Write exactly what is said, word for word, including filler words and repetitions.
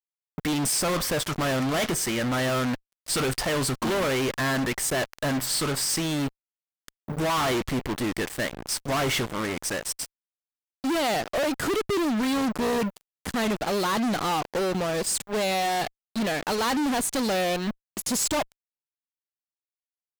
being so obsessed with my own legacy and my own sort of tales of glory, and accept and sort of see why people do good things, why chivalry exists. Yeah, or it could have been a real good kind of Aladdin arc almost, where, you know, Aladdin has to learn to stop